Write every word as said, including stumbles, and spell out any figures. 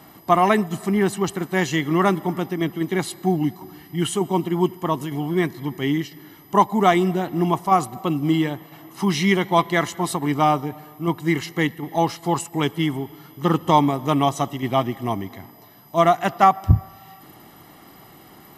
para além de definir a sua estratégia ignorando completamente o interesse público e o seu contributo para o desenvolvimento do país, procura ainda, numa fase de pandemia, fugir a qualquer responsabilidade no que diz respeito ao esforço coletivo de retoma da nossa atividade económica. Ora, a TAP